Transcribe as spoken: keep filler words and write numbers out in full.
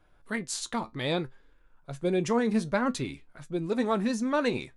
Great Scott, man! I've been enjoying his bounty. I've been living on his money.